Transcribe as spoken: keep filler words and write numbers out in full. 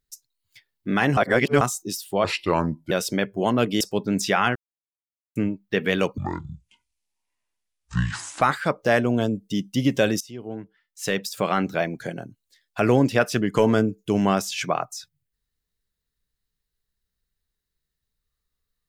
Mein heutiger Gast ist Vorstand des Map One A G Potenzial Development. Fachabteilungen, die Digitalisierung selbst vorantreiben können. Hallo und herzlich willkommen, Thomas Schwarz.